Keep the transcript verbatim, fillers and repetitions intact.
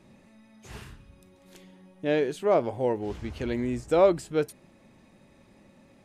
Yeah, it's rather horrible to be killing these dogs, but